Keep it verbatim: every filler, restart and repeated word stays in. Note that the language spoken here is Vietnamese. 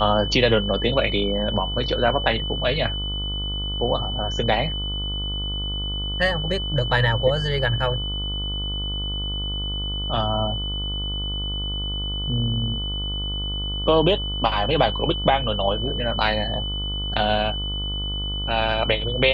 Ờ, chi ra đường nổi tiếng vậy thì bỏ mấy triệu ra bắt tay cũng ấy nhỉ, cũng ờ, xứng đáng. Thế ông có biết được bài nào của G-Dragon không? Ờ, ừm, có biết bài mấy bài của Big Bang nổi nổi ví dụ như là bài uh, uh, Bang Bang